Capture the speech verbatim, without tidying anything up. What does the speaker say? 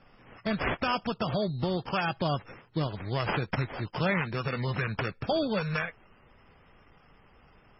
And stop with the whole bull crap of, well, if Russia takes Ukraine, they're going to move into Poland next.